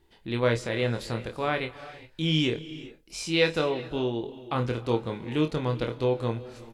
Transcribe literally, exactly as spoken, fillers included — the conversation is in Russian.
Levi's-арена в Санта-Кларе. И Сиэтл был андердогом, лютым андердогом.